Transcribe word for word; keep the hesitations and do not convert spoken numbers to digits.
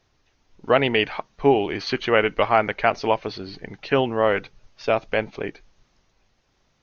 Runnymede Pool is situated behind the council offices in Kiln Road, South Benfleet.